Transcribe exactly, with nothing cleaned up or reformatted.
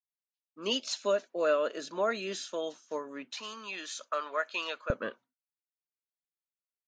Neatsfoot oil is more useful for routine use on working equipment.